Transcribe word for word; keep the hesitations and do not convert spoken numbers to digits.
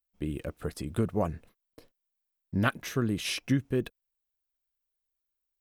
be a pretty good one. Naturally stupid.